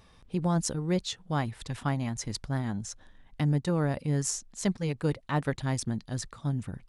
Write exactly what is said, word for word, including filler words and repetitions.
He wants a rich wife to finance his plans, and Medora is simply a good advertisement as a convert.